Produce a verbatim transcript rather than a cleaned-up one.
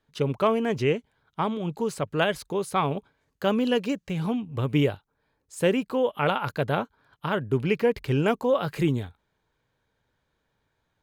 ᱪᱚᱢᱠᱟᱣ ᱮᱱᱟ ᱡᱮ ᱟᱢ ᱩᱱᱠᱩ ᱥᱟᱯᱞᱟᱭᱟᱨᱥ ᱠᱚ ᱥᱟᱶ ᱠᱟᱹᱢᱤ ᱞᱟᱹᱜᱤᱫ ᱛᱮᱦᱚᱸᱢ ᱵᱷᱟᱹᱵᱤᱭᱟ ᱥᱟᱹᱨᱤ ᱠᱚ ᱟᱲᱟᱜ ᱟᱠᱟᱫᱟ ᱟᱨ ᱰᱩᱯᱞᱤᱠᱮᱴ ᱠᱷᱤᱞᱚᱱᱟ ᱠᱚ ᱟᱹᱠᱷᱨᱤᱧᱟ ᱾